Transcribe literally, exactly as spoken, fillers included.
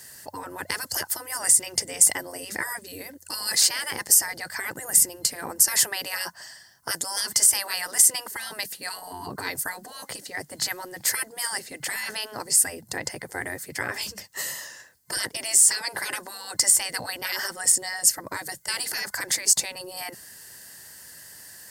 on whatever platform you're listening to this and leave a review, or share the episode you're currently listening to on social media. I'd love to see where you're listening from, if you're going for a walk, if you're at the gym on the treadmill, if you're driving. Obviously, don't take a photo if you're driving. But it is so incredible to see that we now have listeners from over thirty-five countries tuning in.